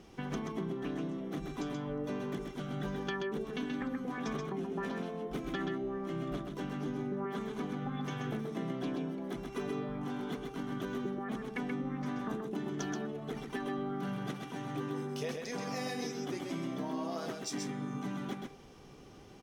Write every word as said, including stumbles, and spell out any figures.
Can't do anything you want to.